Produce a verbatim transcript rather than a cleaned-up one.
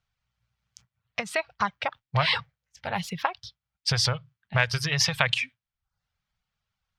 S F A K? Ouais. C'est pas la C F A C? C'est ça. Ben, tu dis S F A Q?